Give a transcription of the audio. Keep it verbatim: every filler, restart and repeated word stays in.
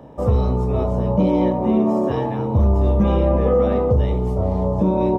Once again, this time I want to be in the right place. Do it